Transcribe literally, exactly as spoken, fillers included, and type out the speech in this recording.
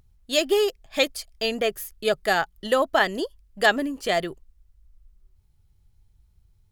Egghe H index యొక్క లోపాన్ని గమనించారు.